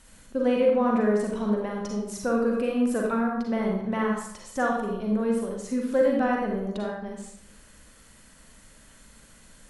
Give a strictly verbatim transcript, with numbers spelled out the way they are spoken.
Belated wanderers upon the mountain spoke of gangs of armed men, masked, stealthy, and noiseless, who flitted by them in the darkness.